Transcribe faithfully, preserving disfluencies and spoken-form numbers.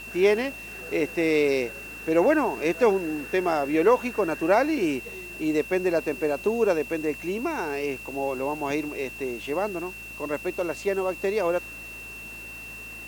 tiene, este, pero bueno, esto es un tema biológico, natural y, y depende de la temperatura, depende del clima, es como lo vamos a ir este, llevando, ¿no? Con respecto a la cianobacteria, ahora